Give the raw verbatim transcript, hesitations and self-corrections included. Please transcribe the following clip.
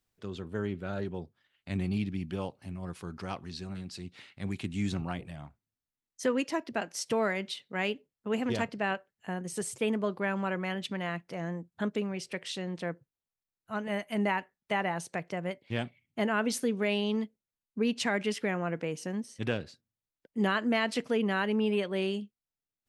Those are very valuable, and they need to be built in order for drought resiliency, and we could use them right now. So we talked about storage, right? But we haven't yeah. talked about uh, the Sustainable Groundwater Management Act and pumping restrictions or on a, and that that aspect of it. Yeah. And obviously rain recharges groundwater basins. It does. Not magically, not immediately.